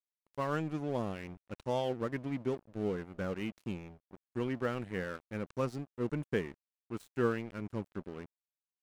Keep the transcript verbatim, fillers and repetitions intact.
Far into the line, a tall, ruggedly built boy of about eighteen, with curly brown hair and a pleasant, open face, was stirring uncomfortably.